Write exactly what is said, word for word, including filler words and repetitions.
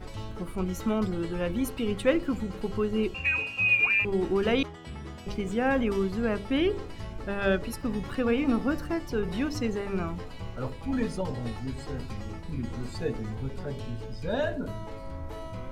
Approfondissement de, de la vie spirituelle que vous proposez aux, aux laïcs ecclésiales et aux E A P, euh, puisque vous prévoyez une retraite diocésaine. Alors tous les ans dans le diocèse, tous les diocèses, il y a une retraite diocésaine.